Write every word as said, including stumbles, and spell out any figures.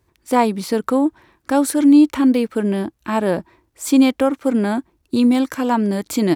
जाय बिसोरखौ गावसोरनि थान्दैफोरनो आरो सीनेटरफोरनो इमेल खालामनो थिनो।